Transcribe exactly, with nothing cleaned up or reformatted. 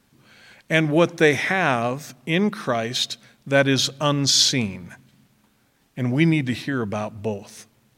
and what they have in Christ that is unseen. And we need to hear about both.